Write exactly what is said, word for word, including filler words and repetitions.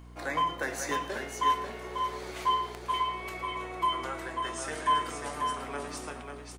treinta y siete. Número treinta y siete. Vamos a mostrar la vista, la vista.